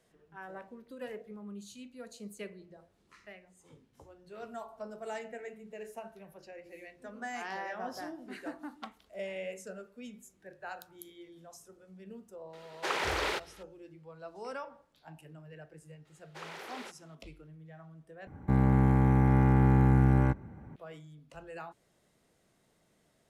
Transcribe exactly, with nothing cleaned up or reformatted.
alla cultura del primo municipio, Cinzia Guida. Prego. Sì, buongiorno. Quando parlavo di interventi interessanti non faceva riferimento a me, chiariamo subito. Eh, sono qui per darvi il nostro benvenuto, il nostro augurio di buon lavoro, anche a nome della Presidente Sabrina Alfonsi. Sono qui con Emiliano Monteverde. Poi parlerà